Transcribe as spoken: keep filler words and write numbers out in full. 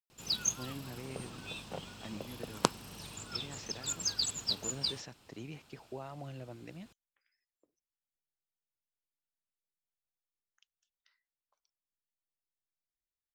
Podemos a ver anime, pero ¿quieres hacer algo? ¿Te acuerdas de esas trivias que jugábamos en la pandemia?